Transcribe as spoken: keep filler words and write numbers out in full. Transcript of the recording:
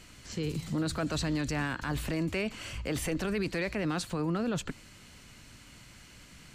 Sí, unos cuantos años ya al frente. El centro de Vitoria, que además fue uno de los